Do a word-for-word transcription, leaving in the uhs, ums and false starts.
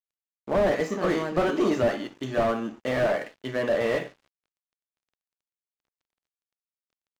Why? As in, okay, but the thing is like, if you're on air, right? If you're in the air,